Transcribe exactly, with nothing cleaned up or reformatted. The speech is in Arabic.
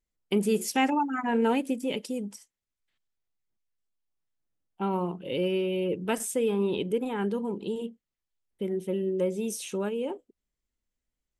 انتي تسمعي طبعا عن النوادي دي اكيد. اه إيه، بس يعني الدنيا عندهم ايه، في ال- في اللذيذ شوية.